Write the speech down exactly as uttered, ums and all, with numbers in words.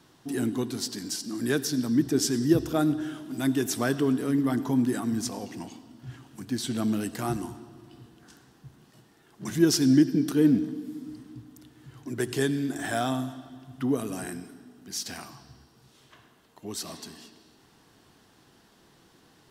ihren Gottesdiensten. Und jetzt in der Mitte sind wir dran und dann geht es weiter und irgendwann kommen die Amis auch noch und die Südamerikaner. Und wir sind mittendrin und bekennen, Herr, du allein bist Herr. Großartig.